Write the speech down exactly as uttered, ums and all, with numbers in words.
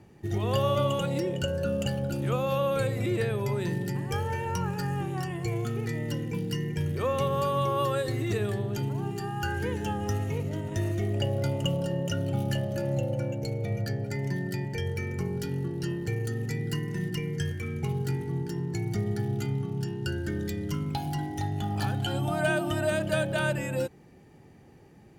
Oh yeah, yo yeah, oh yeah, yo yeah, oh yeah.